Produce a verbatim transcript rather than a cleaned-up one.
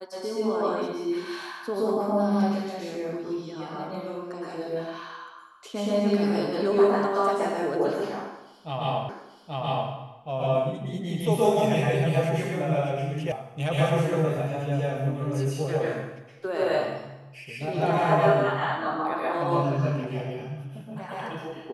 亲了，以及作风呢，真的是不一样，那种感觉天就感觉有把刀架在脖子上。啊，啊，哦，你你你做工你还你还不是用的是这样，你还不是用的咱家这些工具机器人。对，是，那那那那那那那那那那那